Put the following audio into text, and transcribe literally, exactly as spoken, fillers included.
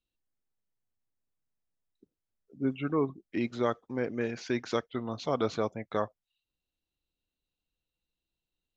De du lot. Exact, mais, mais c'est exactement ça dans certains cas.